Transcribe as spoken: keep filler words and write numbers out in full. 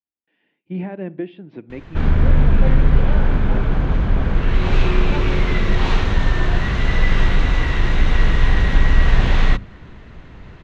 He had ambitions of making